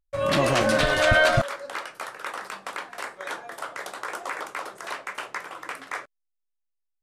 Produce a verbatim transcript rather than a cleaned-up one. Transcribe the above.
No problem.